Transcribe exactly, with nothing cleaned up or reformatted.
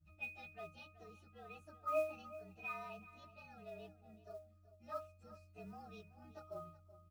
Este proyecto y su progreso puede ser encontrada en doble u doble u doble u punto loftus the movie punto com.